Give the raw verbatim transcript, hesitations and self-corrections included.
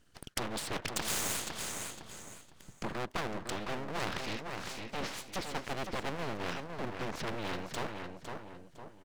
Por lo tanto, el lenguaje es esa periferia del pensamiento